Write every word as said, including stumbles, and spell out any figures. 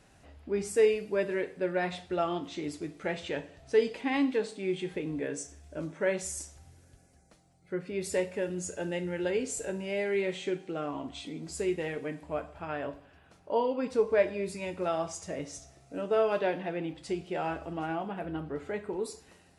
We see whether it, the rash blanches with pressure. So you can just use your fingers and press for a few seconds and then release, and the area should blanch. You can see there it went quite pale. Or we talk about using a glass test. And although I don't have any petechiae on my arm, I have a number of freckles,